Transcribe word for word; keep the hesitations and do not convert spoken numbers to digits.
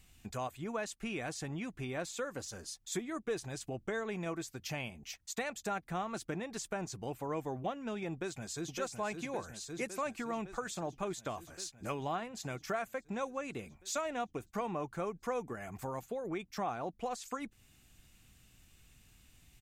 off U S P S and U P S services, so your business will barely notice the change. Stamps dot com has been indispensable for over one million businesses just businesses, like yours. Businesses, it's businesses, like your own personal post office. No lines, no traffic, no waiting. Sign up with promo code PROGRAM for a four-week trial plus free...